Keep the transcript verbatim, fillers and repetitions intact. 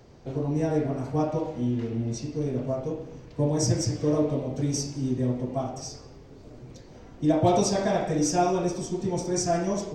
La economía de Guanajuato y del municipio de Irapuato, como es el sector automotriz y de autopartes. Irapuato se ha caracterizado en estos últimos tres años